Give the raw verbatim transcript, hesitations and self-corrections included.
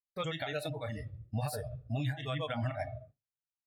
ତ ଯୋଡ଼ି କାଳିଦାସଙ୍କୁ କହିଲେ, ମହାଶୟ, ମୁଁ ନିହାତି ଗରିବ ବ୍ରାହ୍ମଣଟାଏ।